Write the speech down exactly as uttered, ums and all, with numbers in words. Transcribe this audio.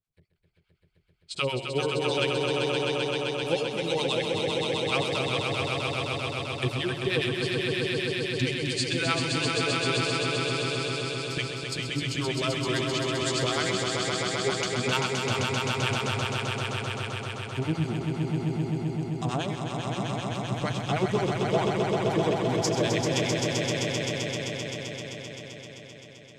So, if you're gay, do you sit out and think you're elaborating or trying or not? I, I would go with one.